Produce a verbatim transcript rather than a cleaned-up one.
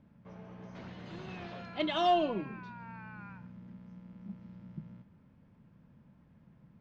And owned!